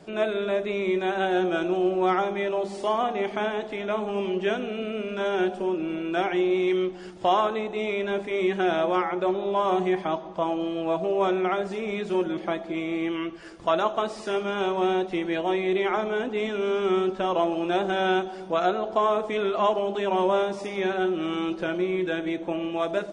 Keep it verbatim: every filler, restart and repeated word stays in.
إن الذين آمنوا وعملوا الصالحات لهم جنات النعيم خالدين فيها وعد الله حقا وهو العزيز الحكيم خلق السماوات بغير عمد ترونها وألقى في الأرض رواسي أن تميد بكم وبث